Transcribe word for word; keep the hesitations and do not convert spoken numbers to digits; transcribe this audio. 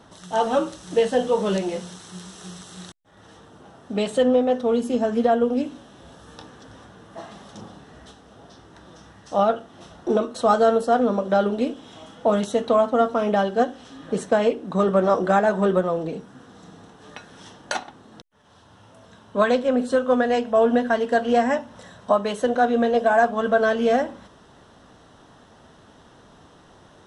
अब हम बेसन को घोलेंगे। बेसन में मैं थोड़ी सी हल्दी डालूंगी और नम, स्वादानुसार नमक डालूंगी और इससे थोड़ा थोड़ा पानी डालकर इसका एक घोल बना गाढ़ा घोल बनाऊंगी। वड़े के मिक्सचर को मैंने एक बाउल में खाली कर लिया है और बेसन का भी मैंने गाढ़ा घोल बना लिया है।